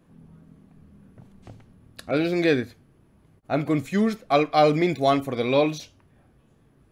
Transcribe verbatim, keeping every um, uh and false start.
I doesn't get it. I'm confused. I'll, I'll mint one for the lols.